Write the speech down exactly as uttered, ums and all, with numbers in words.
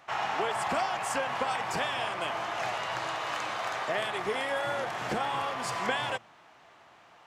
Wisconsin by ten. And here comes Madison.